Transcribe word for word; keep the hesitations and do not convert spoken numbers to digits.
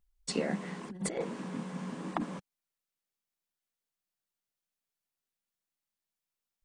here. That's it.